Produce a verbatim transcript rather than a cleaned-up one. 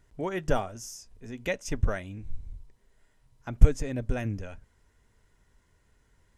What it does is it gets your brain and puts it in a blender.